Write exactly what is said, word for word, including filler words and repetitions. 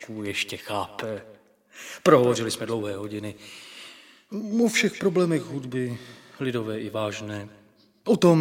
Mu ještě chápe. Prohovořili jsme dlouhé hodiny. O všech problémech hudby, lidové i vážné. O tom,